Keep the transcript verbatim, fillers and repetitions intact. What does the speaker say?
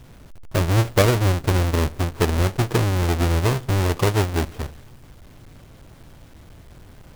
Algunos pares mantienen redes informáticas en el ordenador sin las cosas hechas.